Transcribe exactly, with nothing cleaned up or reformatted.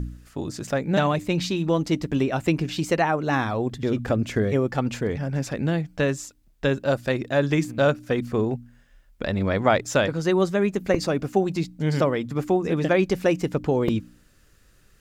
falls. It's like, no. No, I think she wanted to believe. I think if she said it out loud, it would come true. It would come true. And it's like, no, there's there's a faith, at least a faithful. But anyway, right, so. Because it was very deflated. Sorry, before we do, mm-hmm. sorry, before it was very deflated for poor Eve.